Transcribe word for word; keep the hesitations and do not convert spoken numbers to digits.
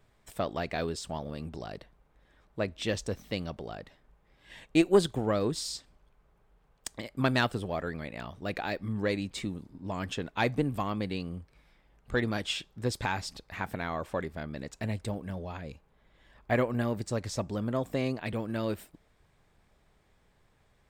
felt like I was swallowing blood. Like just a thing of blood. It was gross. My mouth is watering right now. Like I'm ready to launch an... I've been vomiting pretty much this past half an hour, forty-five minutes, and I don't know why. I don't know if it's like a subliminal thing. I don't know if...